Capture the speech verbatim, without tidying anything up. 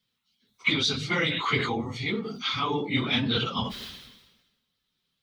Give us a very quick overview how you ended up